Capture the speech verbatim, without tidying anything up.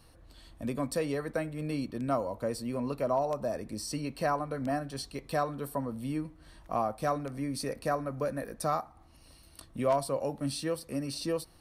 And they're going to tell you everything you need to know. Okay, so you're going to look at all of that. You can see your calendar, manage your calendar from a view, uh, calendar view. You see that calendar button at the top. You also open shifts, any shifts